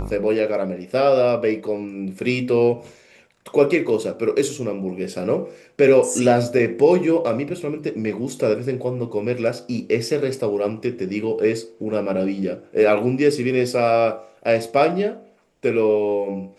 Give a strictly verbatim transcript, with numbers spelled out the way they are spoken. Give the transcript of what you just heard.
cebolla caramelizada, bacon frito, cualquier cosa, pero eso es una hamburguesa, ¿no? Pero Sí. las de pollo, a mí personalmente me gusta de vez en cuando comerlas y ese restaurante, te digo, es una maravilla. Eh, algún día si vienes a, a España, te lo,